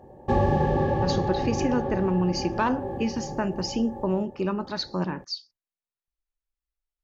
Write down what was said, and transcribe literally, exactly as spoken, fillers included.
La superfície del terme municipal és de setanta-cinc coma un quilòmetres quadrats.